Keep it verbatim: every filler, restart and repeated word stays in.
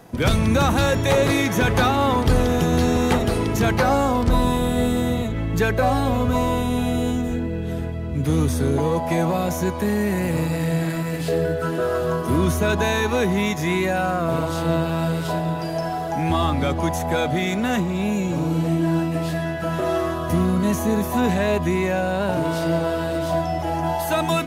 गंगा है तेरी जटाओं में, जटाओं में, जटाओं में, दूसरों के वास्ते तू सदैव ही जिया, मांगा कुछ कभी नहीं, तूने सिर्फ है दिया। समुद्र